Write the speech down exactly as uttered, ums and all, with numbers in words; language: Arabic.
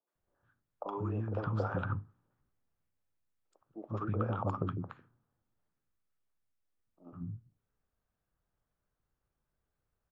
قوية في أفعالها وقريبة إلى قلبك.